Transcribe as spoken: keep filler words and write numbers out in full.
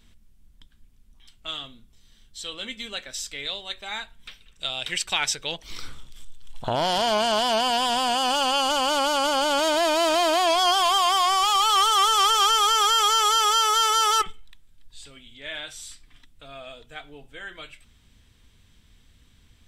Um, so let me do like a scale like that. Uh, here's classical. So yes, uh, that will very much